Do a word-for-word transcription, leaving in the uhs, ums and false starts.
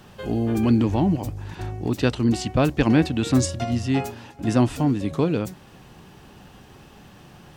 au mois de novembre, au théâtre municipal, permettent de sensibiliser les enfants des écoles